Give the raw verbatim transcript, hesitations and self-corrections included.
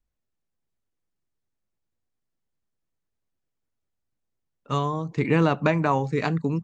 Ờ, thiệt ra là ban đầu thì anh cũng